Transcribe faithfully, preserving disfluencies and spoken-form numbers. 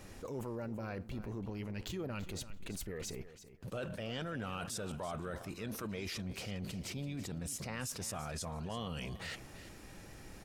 overrun by people who believe in the QAnon cons- conspiracy. But ban or not, says Broderick, the information can continue to metastasize online.